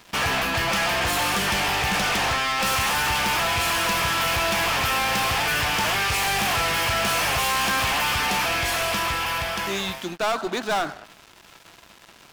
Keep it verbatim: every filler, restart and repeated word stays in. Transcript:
Thì chúng ta cũng biết rằng